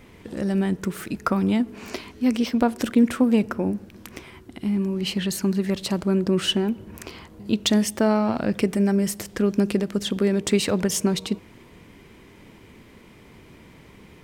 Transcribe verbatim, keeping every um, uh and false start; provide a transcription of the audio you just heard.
elementów w ikonie, jak i chyba w drugim człowieku. Mówi się, że są zwierciadłem duszy i często, kiedy nam jest trudno, kiedy potrzebujemy czyjejś obecności,